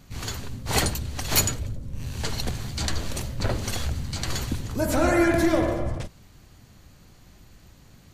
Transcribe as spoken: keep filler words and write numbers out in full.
Let's hurry your jump!